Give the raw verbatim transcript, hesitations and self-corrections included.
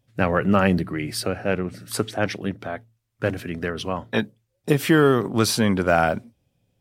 Now we're at nine degrees, so it had a substantial impact benefiting there as well. And if you're listening to that